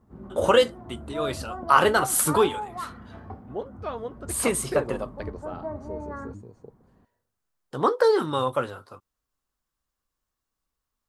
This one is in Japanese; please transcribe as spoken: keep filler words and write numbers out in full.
これって言って用意したら、あれなのすごいよね。モンタはモンタでセンス光ってるだったけどさ。そうそうそうそう。モンタでもまあわかるじゃん、多分。